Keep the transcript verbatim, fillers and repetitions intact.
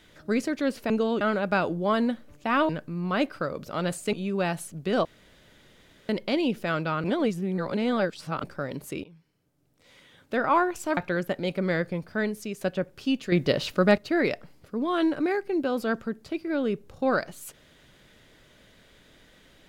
Researchers found about one thousand microbes on a single U S bill than any found on Millie's nail currency. There are several factors that make American currency such a petri dish for bacteria. For one, American bills are particularly porous.